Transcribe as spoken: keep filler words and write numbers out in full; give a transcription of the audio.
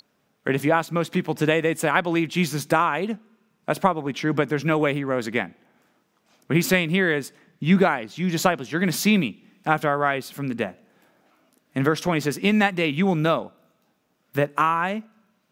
Right? If you ask most people today, they'd say, I believe Jesus died. That's probably true, but there's no way he rose again. What he's saying here is, you guys, you disciples, you're going to see me after I rise from the dead. In verse twenty, he says, in that day you will know that I